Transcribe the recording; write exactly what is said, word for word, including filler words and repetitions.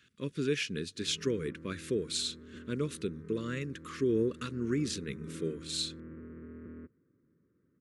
Opposition is destroyed by force, and often blind, cruel, unreasoning force.